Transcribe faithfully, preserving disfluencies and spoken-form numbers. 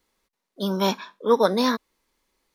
因为如果那样